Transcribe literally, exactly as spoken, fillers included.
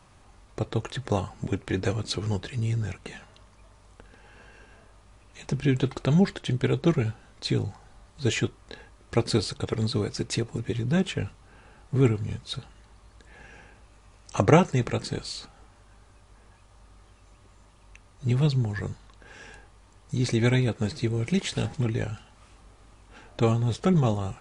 поток тепла будет передаваться внутренней энергии. Это приведет к тому, что температура тел за счет процесса, который называется теплопередача, выровняются. Обратный процесс невозможен. Если вероятность его отлична от нуля, то она столь мала,